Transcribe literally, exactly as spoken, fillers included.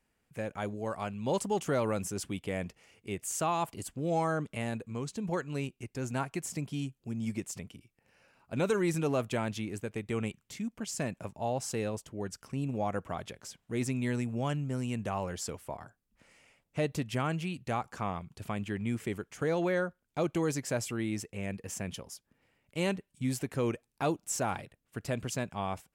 that I wore on multiple trail runs this weekend. It's soft, it's warm, and most importantly, it does not get stinky when you get stinky. Another reason to love Janji is that they donate two percent of all sales towards clean water projects, raising nearly one million dollars so far. Head to janji dot com to find your new favorite trail wear, outdoors accessories, and essentials. And use the code OUTSIDE for ten percent off